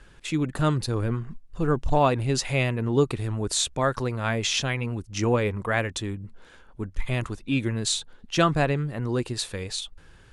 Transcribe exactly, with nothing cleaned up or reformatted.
She would come to him, put her paw in his hand and look at him with sparkling eyes shining with joy and gratitude, would pant with eagerness, jump at him and lick his face.